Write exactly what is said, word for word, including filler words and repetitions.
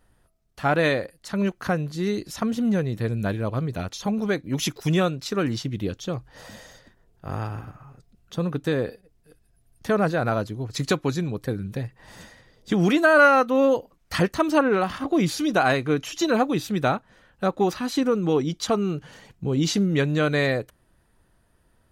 달에 착륙한 지 삼십 년이 되는 날이라고 합니다. 천구백육십구 년 칠월 이십일이었죠. 아, 저는 그때 태어나지 않아가지고 직접 보지는 못했는데 지금 우리나라도 달 탐사를 하고 있습니다. 아니, 그 추진을 하고 있습니다. 그래갖고 사실은 뭐 이천이십 몇 년에